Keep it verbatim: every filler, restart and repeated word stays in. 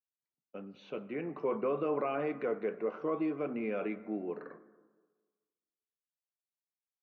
Yn sydyn cododd y wraig ac edrychodd i fyny ar ei gŵr.